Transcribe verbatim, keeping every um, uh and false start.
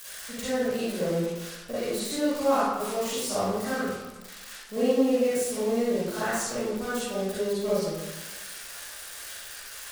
She turned eagerly, but it was two o'clock before she saw him coming. Leaning against the wind and clasping the punch bowl to his bosom,